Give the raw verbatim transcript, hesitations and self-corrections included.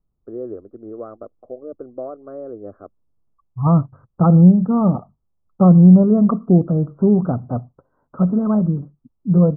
ไปเรื่อยหรือมันจะมีวางแบบโค้งจะเป็นบอสไหมอะไรเงี้ยครับอ๋อตอนนี้ก็ตอนนี้ในเรื่องก็ปูไปสู้กับแบบเขาจะเรียกว่าดีโดย